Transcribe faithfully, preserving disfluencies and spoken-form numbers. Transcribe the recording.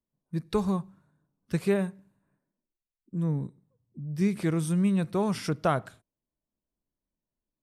від того таке, ну, дике розуміння того, що так,